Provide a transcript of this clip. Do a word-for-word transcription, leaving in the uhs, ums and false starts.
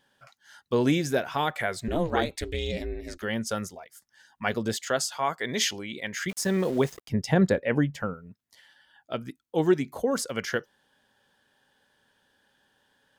believes that Hawk has no right to be in his grandson's life. Michael distrusts Hawk initially and treats him with contempt at every turn. Of the, over the course of a trip,